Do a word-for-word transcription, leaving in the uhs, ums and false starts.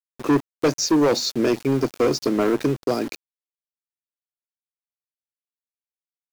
group Betsy Ross making the first American flag.